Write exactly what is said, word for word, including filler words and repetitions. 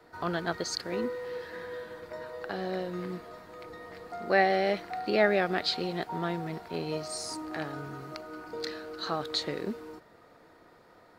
on another screen, um, where the area I'm actually in at the moment is um, Har two.